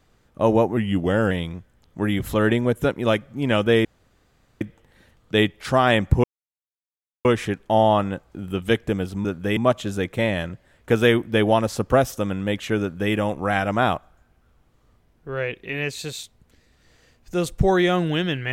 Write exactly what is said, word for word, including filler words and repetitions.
oh, what were you wearing? Were you flirting with them? Like, you know, they they try and push, push it on the victim as they much as they can because they, they want to suppress them and make sure that they don't rat them out. Right, and it's just those poor young women, man.